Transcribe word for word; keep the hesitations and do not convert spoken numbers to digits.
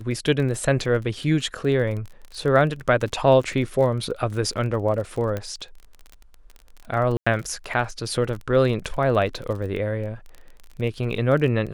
We stood in the center of a huge clearing, surrounded by the tall tree forms of this underwater forest. Our lamps cast a sort of brilliant twilight over the area, making inordinate